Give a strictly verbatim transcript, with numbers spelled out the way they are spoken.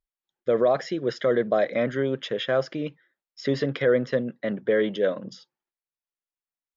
The Roxy was started by Andrew Cheshowski, Susan Carrington and Barry Jones.